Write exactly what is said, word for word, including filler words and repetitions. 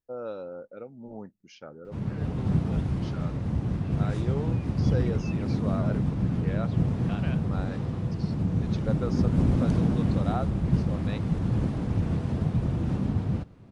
Era, era muito puxado, era muito, muito puxado. Aí eu não sei, assim, a sua área, como é que é, Cara, mas se você estiver pensando em fazer um doutorado, principalmente,